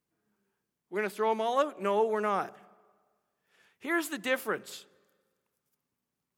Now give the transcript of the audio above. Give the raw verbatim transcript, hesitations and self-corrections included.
We're going to throw them all out? No, we're not. Here's the difference.